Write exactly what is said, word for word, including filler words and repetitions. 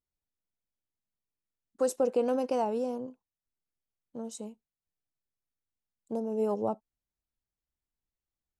Pues porque no me queda bien, no sé, no me veo guapa.